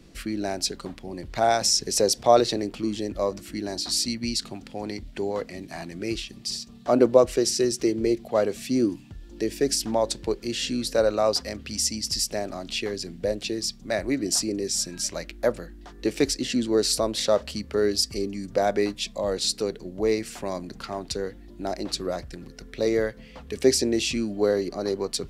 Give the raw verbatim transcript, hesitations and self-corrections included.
freelancer component pass. It says polish and inclusion of the freelancer series, component, door, and animations. Under bug fixes, they made quite a few. They fixed multiple issues that allows N P Cs to stand on chairs and benches. Man, we've been seeing this since like ever. They fixed issues where some shopkeepers in New Babbage are stood away from the counter, not interacting with the player. They fixed an issue where you're unable to